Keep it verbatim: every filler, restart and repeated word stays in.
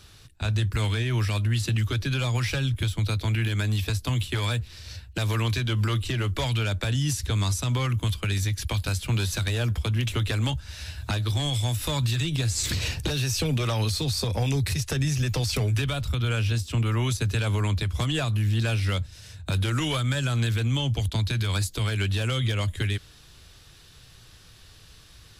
à déplorer. Aujourd'hui, c'est du côté de La Rochelle que sont attendus les manifestants qui auraient la volonté de bloquer le port de la Palisse comme un symbole contre les exportations de céréales produites localement à grand renfort d'irrigation. La gestion de la ressource en eau cristallise les tensions. Débattre de la gestion de l'eau, c'était la volonté première du village de l'eau à Melle, un événement pour tenter de restaurer le dialogue alors que les